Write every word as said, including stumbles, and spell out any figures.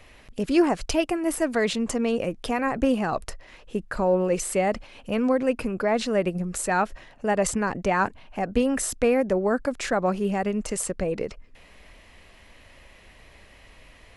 "If you have taken this aversion to me, it cannot be helped," he coldly said, inwardly congratulating himself, let us not doubt, at being spared the work of trouble he had anticipated.